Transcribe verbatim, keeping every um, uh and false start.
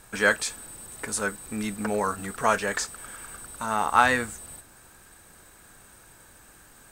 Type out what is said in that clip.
project, because I need more new projects. Uh, I've